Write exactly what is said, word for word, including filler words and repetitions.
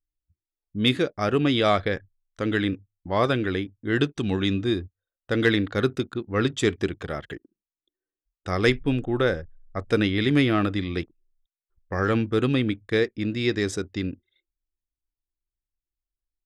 மிக அருமையாக தங்களின் வாதங்களை எடுத்து மொழிந்து தங்களின் கருத்துக்கு வலுச்சேர்த்திருக்கிறார்கள். தலைப்பும் கூட அத்தனை எளிமையானதில்லை. பழம்பெருமை மிக்க இந்திய தேசத்தின்